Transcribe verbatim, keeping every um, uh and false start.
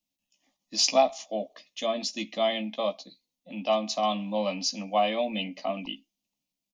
The Slab Fork joins the Guyandotte in downtown Mullens in Wyoming County.